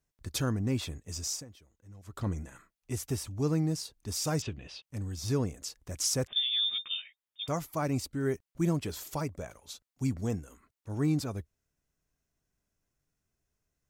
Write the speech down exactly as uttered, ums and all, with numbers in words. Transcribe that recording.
Determination is essential in overcoming them. It's this willingness, decisiveness, and resilience that sets... With our fighting spirit, we don't just fight battles, we win them. Marines are the...